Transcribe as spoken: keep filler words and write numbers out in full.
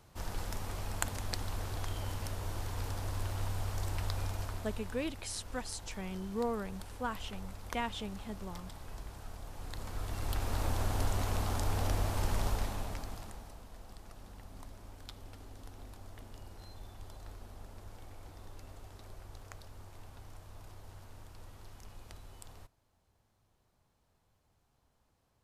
Like a great express train, roaring, flashing, dashing headlong.